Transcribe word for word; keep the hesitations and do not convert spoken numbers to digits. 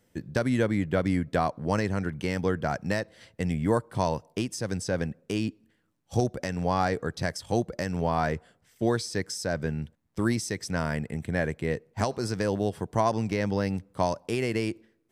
w w w dot one eight hundred gambler dot net. In New York, call eight seven seven eight hope N Y or text HOPE-NY four six seven three six nine. In Connecticut, help is available for problem gambling. Call eight eight eight